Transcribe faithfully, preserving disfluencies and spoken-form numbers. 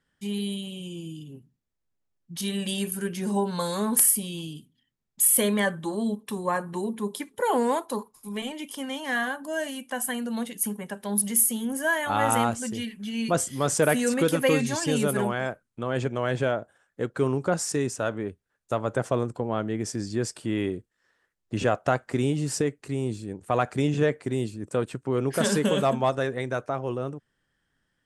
de, de livro de romance semi-adulto, adulto, que pronto, vende que nem água e tá saindo um monte de cinquenta tons de cinza é um Ah, exemplo sim. de, de Mas, mas será que filme que cinquenta veio tons de de um cinza não livro. é, não é, já- não é já, é o que eu nunca sei, sabe? Tava até falando com uma amiga esses dias que, que já tá cringe ser cringe. Falar cringe é cringe. Então, tipo, eu nunca sei quando a moda ainda tá rolando.